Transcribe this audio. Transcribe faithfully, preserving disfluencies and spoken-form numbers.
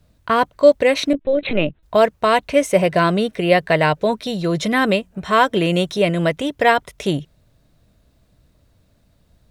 आपको प्रश्न पूछने और पाठ्य सहगामी क्रियाकलापों की योजना में भाग लेने की अनुमति प्राप्त थी।